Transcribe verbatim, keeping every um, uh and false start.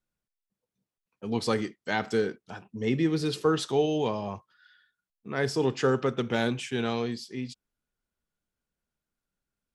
It looks like after maybe it was his first goal, uh, nice little chirp at the bench. You know, he's he's